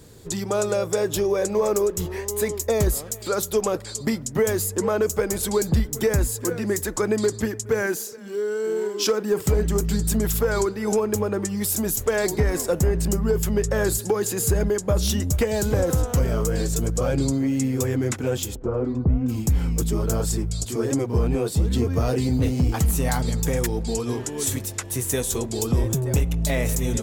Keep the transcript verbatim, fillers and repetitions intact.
The man love Joe and one O D. Take S, plus stomach, big breast. A man of penis when deep gas. When they make take on me papers. Shorty a friend you treat me fair. When they horny man me use me spare gas. I drink me real for me ass. Boy she say me but she careless. Oh yeah when say me panui. Oh yeah me plan she starubi. What you wanna say? You hear me born you C J party me. I say I'm in pay o bolo. Sweet, taste so bolo. Big ass nail